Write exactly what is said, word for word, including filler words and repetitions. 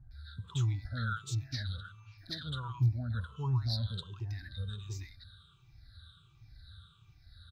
between parents and children, children are often born with horizontal identity.